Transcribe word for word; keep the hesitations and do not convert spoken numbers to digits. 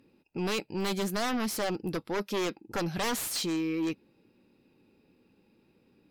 Ми не дізнаємося, допоки Конгрес чи